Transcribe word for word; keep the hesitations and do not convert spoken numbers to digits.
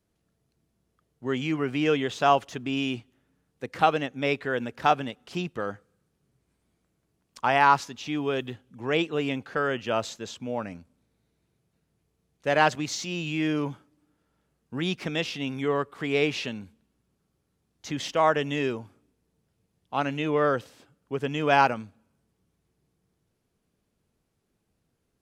where you reveal yourself to be the covenant maker and the covenant keeper, I ask that you would greatly encourage us this morning. That as we see you recommissioning your creation to start anew on a new earth with a new Adam,